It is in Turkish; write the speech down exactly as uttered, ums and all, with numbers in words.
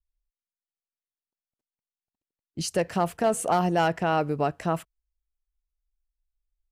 İşte Kafkas ahlakı abi bak. Kaf